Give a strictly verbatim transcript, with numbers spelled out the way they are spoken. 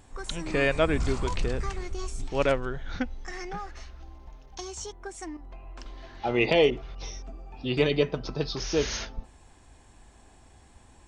Okay, another duplicate. Whatever. I mean, hey, you're gonna get the potential six.